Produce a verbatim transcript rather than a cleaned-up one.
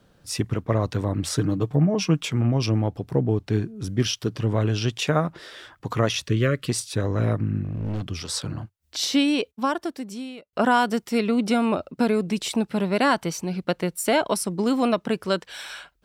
ці препарати вам сильно допоможуть, ми можемо попробувати збільшити тривалість життя, покращити якість, але не дуже сильно. Чи варто тоді радити людям періодично перевірятись на гепатит С, особливо, наприклад,